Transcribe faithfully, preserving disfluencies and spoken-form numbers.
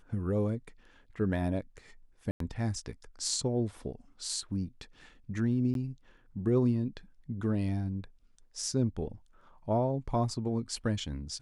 heroic, dramatic, fantastic, soulful, sweet, dreamy, brilliant, grand, simple, all possible expressions